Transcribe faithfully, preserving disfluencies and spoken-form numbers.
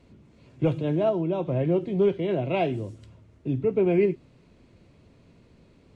Los traslado de un lado para el otro y no les genera el arraigo. El propio Membiel